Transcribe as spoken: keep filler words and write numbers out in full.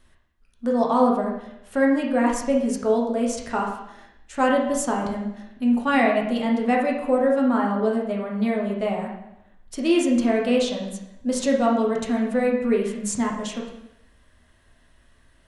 Little Oliver, firmly grasping his gold-laced cuff, trotted beside him, inquiring at the end of every quarter of a mile whether they were nearly there. To these interrogations, Mister Bumble returned very brief and snappish replies.